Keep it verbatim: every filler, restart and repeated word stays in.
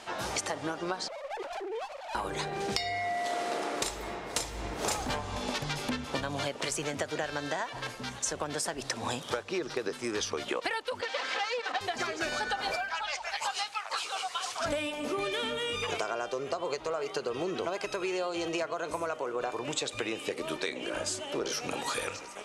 estas normas ahora. Una mujer presidenta de una hermandad, ¿eso cuándo se ha visto, mujer? Aquí el que decide soy yo. ¿Pero tú qué te has creído? Tengo una alegría. No te hagas la tonta porque esto lo ha visto todo el mundo. ¿No ves que estos vídeos hoy en día corren como la pólvora? Por mucha experiencia que tú tengas, tú eres una mujer.